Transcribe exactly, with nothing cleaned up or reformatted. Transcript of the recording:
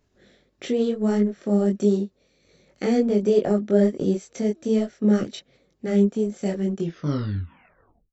three one four D and the date of birth is thirtieth March nineteen seventy-four.